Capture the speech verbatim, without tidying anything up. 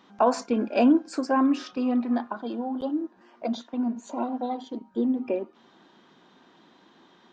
Aus den eng zusammenstehenden Areolen entspringen zahlreiche dünne gelbe